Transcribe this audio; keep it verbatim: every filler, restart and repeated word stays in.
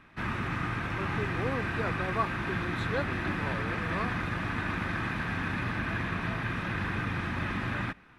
Enormt jävla vattenutsläpp de har. Ja.